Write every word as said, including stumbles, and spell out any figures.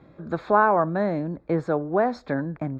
The flower moon is a western and